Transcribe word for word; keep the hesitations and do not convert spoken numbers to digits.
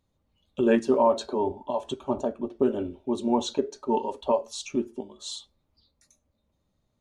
A later article, after contact with Brennan, was more skeptical of Toth's truthfulness.